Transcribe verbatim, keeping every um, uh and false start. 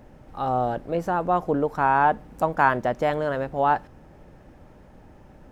เอ่อไม่ทราบว่าคุณลูกค้าต้องการจะแจ้งเรื่องอะไรไหมเพราะว่า